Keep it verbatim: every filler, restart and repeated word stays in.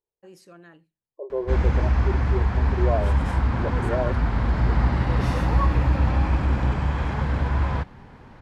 adicional. Entonces, que son privados. Los privados.